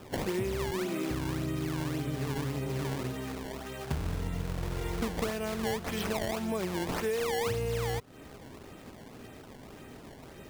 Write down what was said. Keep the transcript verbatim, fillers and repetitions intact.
Supera a noite, já amanheceu.